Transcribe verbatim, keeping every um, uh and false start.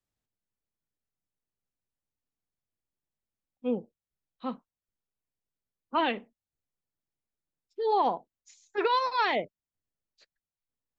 おう。は、はい。そう。すごい。